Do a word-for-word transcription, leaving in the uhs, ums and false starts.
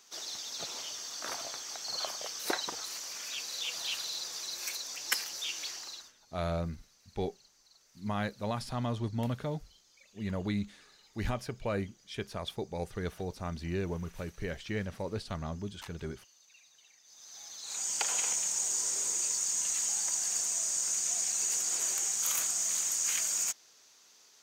Um, but my the last time I was with Monaco, you know, we we had to play shithouse football three or four times a year when we played P S G, and I thought this time around we're just going to do it.